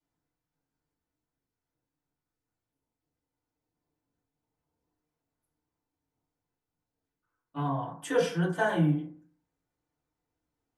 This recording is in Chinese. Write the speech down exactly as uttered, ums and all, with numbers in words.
啊，确实在于